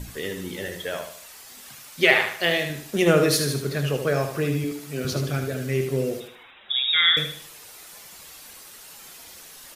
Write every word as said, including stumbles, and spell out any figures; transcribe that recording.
in the N H L. Yeah, and, you know, this is a potential playoff preview, you know, sometime down in April.